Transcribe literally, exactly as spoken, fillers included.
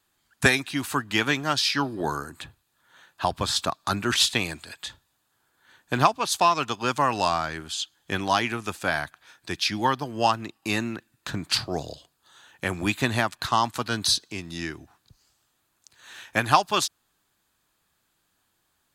Thank you for giving us your word. Help us to understand it. And help us, Father, to live our lives in light of the fact that you are the one in control, and we can have confidence in you. And help us